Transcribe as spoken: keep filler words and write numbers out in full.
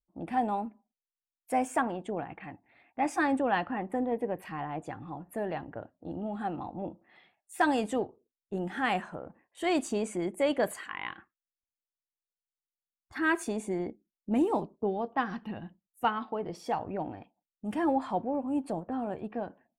你看哦，在上一柱来看，在上一柱来看，针对这个财来讲哈，这两个寅木和卯木，上一柱寅亥合，所以其实这个财啊，它其实没有多大的发挥的效用诶。你看我好不容易走到了一个